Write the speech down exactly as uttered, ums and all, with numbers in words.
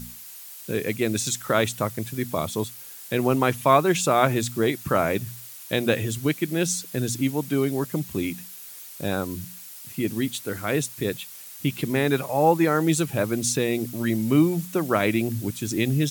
Again, this is Christ talking to the apostles. And when my Father saw his great pride and that his wickedness and his evil doing were complete, um, he had reached their highest pitch, he commanded all the armies of heaven, saying, remove the writing which is in his